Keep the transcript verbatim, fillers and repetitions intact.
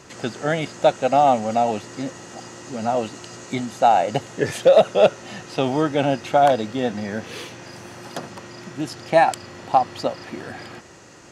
because Ernie stuck it on when I was in, when I was inside. so, so we're gonna try it again here. This cap pops up here.